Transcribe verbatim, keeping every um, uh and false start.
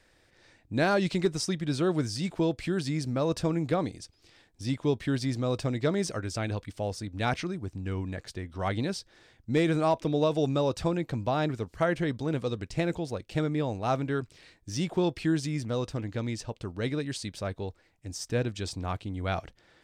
Now you can get the sleep you deserve with ZzzQuil Pure Z's Melatonin Gummies. ZzzQuil Pure Z's Melatonin Gummies are designed to help you fall asleep naturally with no next day grogginess. Made with an optimal level of melatonin combined with a proprietary blend of other botanicals like chamomile and lavender, ZzzQuil Pure Z's Melatonin Gummies help to regulate your sleep cycle instead of just knocking you out.